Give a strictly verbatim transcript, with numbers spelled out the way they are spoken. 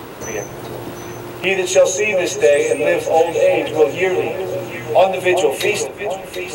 He that shall see this day and live old age will yearly, on the vigil, feast